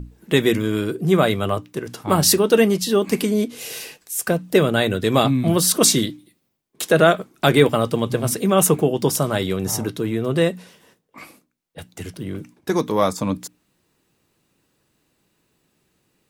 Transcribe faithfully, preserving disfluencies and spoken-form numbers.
レベルには今なってると。はい、まあ仕事で日常的に使ってはないので、まあもう少し来たら上げようかなと思ってます。うん、今はそこを落とさないようにするというので、やってるという。ってことは、その、